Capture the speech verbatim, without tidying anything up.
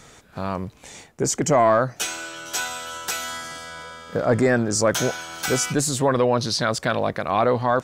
Um, this guitar, again, is like, this, this is one of the ones that sounds kind of like an auto harp.